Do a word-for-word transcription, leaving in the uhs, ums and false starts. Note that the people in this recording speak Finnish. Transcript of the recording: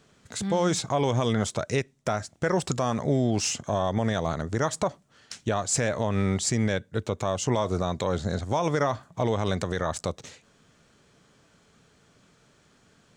pois mm. aluehallinnosta, että perustetaan uusi uh, monialainen virasto ja se on sinne, tota, sulautetaan toisiinsa Valvira, aluehallintovirastot